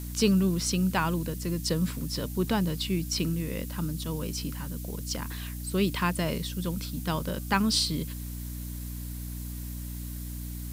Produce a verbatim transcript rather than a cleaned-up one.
进入新大陆的这个征服者不断的去侵略他们周围其他的国家，所以他在书中提到的当时